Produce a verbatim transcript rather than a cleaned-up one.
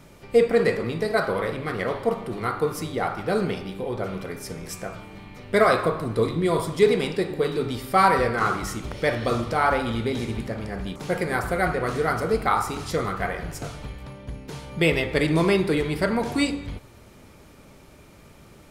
e prendete un integratore in maniera opportuna, consigliati dal medico o dal nutrizionista. Però ecco appunto il mio suggerimento è quello di fare le analisi per valutare i livelli di vitamina D, perché nella stragrande maggioranza dei casi c'è una carenza. Bene, per il momento io mi fermo qui.